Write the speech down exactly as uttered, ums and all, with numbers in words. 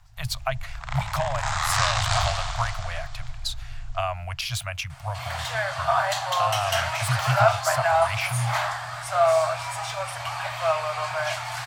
it's like, we call it sales, we call it breakaway activities, um, which just meant you broke away from your firm. Um, if we keep the separation. So she said she wants to keep it for a little bit.